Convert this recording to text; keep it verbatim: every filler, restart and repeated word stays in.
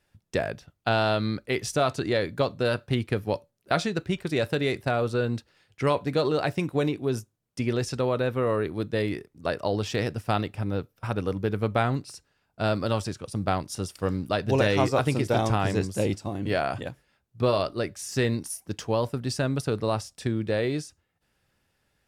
dead. Um, it started, yeah, it got the peak of what, actually the peak was, yeah, thirty-eight thousand, dropped, it got a little, I think when it was delisted or whatever, or it would, they, like all the shit hit the fan, it kind of had a little bit of a bounce. Um, and also it's got some bounces from like the well, day, it I think it's the times. It's daytime. Yeah. Yeah. But like since the twelfth of December, so the last two days,